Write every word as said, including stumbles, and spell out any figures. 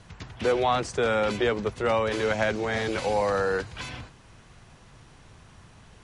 that wants to be able to throw into a headwind or